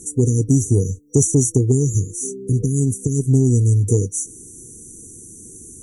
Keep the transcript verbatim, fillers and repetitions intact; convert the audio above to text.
would I be here? This was the warehouse, and buying five million in goods.